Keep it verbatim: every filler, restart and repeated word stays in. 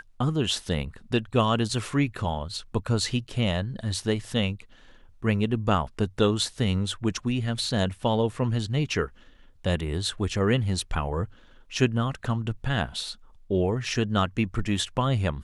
Others think that God is a free cause because he can, as they think, bring it about that those things which we have said follow from his nature, that is, which are in his power, should not come to pass, or should not be produced by him.